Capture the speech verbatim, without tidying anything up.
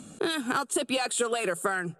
Eh, I'll tip you extra later, Fern.